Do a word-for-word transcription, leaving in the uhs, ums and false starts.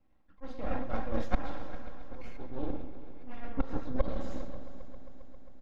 Hoş geldiniz arkadaşlar. Hoş bulduk. Nasılsınız?